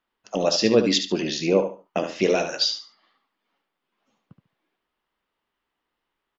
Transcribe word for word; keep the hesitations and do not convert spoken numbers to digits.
en la seva disposició en filades.